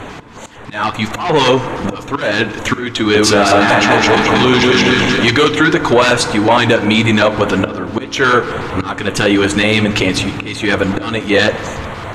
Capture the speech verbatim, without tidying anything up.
Now, if you follow the thread through to its uh, natural conclusion, you go through the quest, you wind up meeting up with another Witcher. I'm not going to tell you his name in case you, in case you haven't done it yet.